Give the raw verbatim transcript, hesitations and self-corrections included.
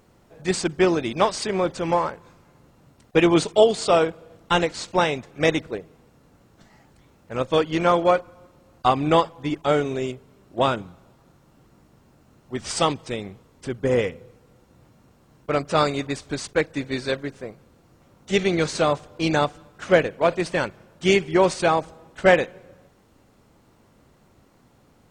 disability, not similar to mine, but it was also unexplained medically. And I thought, you know what? I'm not the only one with something to bear. But I'm telling you, this perspective is everything. Giving yourself enough credit. Write this down. Give yourself credit.